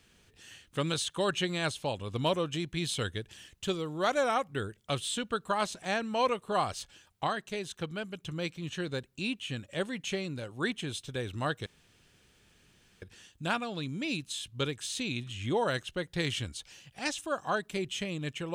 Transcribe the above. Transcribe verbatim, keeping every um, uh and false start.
From the scorching asphalt of the MotoGP circuit to the rutted-out dirt of Supercross and Motocross, R K's commitment to making sure that each and every chain that reaches today's market not only meets but exceeds your expectations. Ask for R K Chain at your